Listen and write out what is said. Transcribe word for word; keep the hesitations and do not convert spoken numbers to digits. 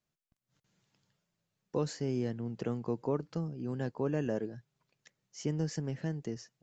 Poseían un tronco corto y una cola larga, siendo semejantes